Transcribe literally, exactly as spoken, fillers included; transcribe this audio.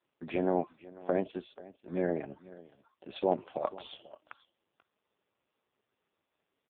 General Francis Marion, the Swamp Fox.